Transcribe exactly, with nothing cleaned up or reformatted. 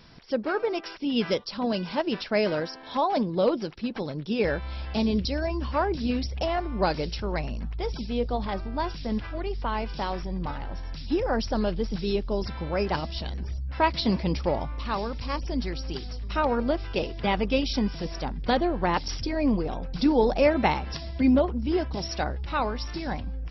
Suburban exceeds at towing heavy trailers, hauling loads of people and gear, and enduring hard use and rugged terrain. This vehicle has less than forty-five thousand miles. Here are some of this vehicle's great options: traction control, power passenger seat, power liftgate, navigation system, leather-wrapped steering wheel, dual airbags, remote vehicle start, power steering,